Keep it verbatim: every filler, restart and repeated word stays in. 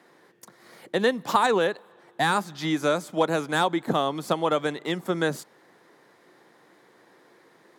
And then Pilate asked Jesus what has now become somewhat of an infamous